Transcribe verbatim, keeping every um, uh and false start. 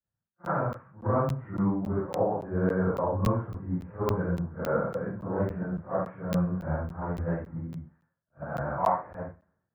kind of run through with all the, or most of the code and uh, installation instructions and how you make the uh, architect